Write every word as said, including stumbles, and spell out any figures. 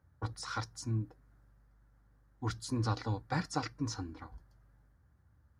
утас харцанд өртсөн залуу байр залтан сандрав.